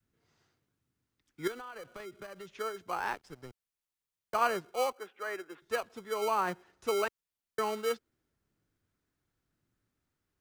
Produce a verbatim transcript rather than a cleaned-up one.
You're not at Faith Baptist Church by accident. God has orchestrated the steps of your life to land on this.